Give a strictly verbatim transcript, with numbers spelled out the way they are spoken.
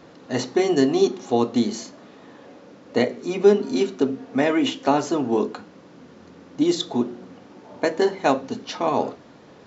explained the need for this, that even if the marriage doesn't work, this could better help the child